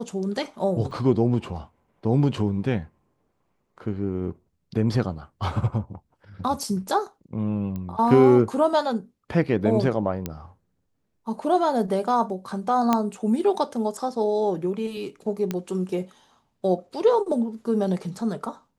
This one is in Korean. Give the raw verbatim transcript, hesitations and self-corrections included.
어, 좋은데? 어, 어. 그거 너무 좋아. 너무 좋은데, 그, 그 냄새가 나. 아, 진짜? 음, 아, 그 그러면은, 팩에 어, 냄새가 많이 나. 아, 그러면은 내가 뭐 간단한 조미료 같은 거 사서 요리, 거기 뭐 좀 이렇게, 어, 뿌려 먹으면은 괜찮을까?